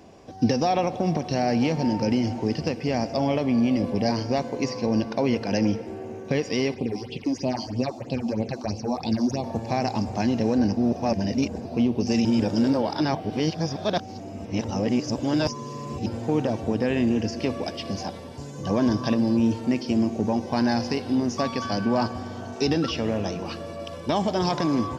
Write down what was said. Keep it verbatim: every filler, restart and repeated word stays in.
Da zarar kun fita gefen gari ku yi ta tafiya tsawon rabin yini guda za ku iske wani ƙauye ƙarami. Kai tsaye ku daga cikinsa za ku tar da wata kasuwa a nan za ku fara amfani da wannan kuka banaɗi ku yi guzuri daga nan wa ana ku bai kasu kwada mai kawari su kuma nasu ko da ko dare ne da suke ku a cikinsa. Da wannan kalmomi nake min ku ban kwana sai in mun sake saduwa idan da shauran rayuwa. Don faɗin hakan